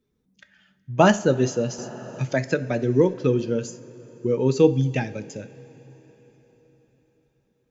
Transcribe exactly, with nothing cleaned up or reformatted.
Bus services affected by the road closures will also be diverted.